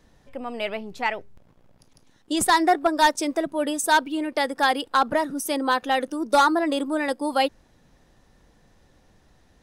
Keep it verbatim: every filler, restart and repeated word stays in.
కార్యక్రమం నిర్వహించారు। ఈ సందర్భంగా చింతలపూడి సబ్ యూనిట్ అధికారి అబ్రార్ హుస్సేన్ మాట్లాడుతూ దోమల నిర్మూలనకు